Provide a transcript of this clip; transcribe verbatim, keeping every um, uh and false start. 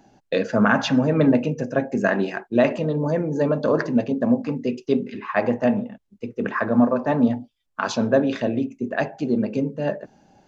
فما عادش مهم انك انت تركز عليها، لكن المهم زي ما انت قلت انك انت ممكن تكتب الحاجة تانية، تكتب الحاجة مرة تانية، عشان ده بيخليك تتأكد انك انت